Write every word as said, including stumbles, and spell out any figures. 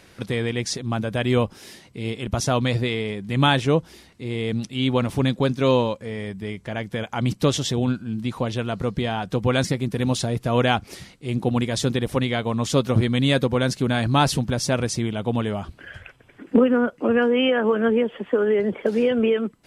del ex mandatario eh, el pasado mes de, de mayo eh, y bueno, fue un encuentro eh, de carácter amistoso, según dijo ayer la propia Topolansky, a quien tenemos a esta hora en comunicación telefónica con nosotros. Bienvenida, Topolansky, una vez más, un placer recibirla. ¿Cómo le va? Bueno, buenos días, buenos días a su audiencia. Bien, bien.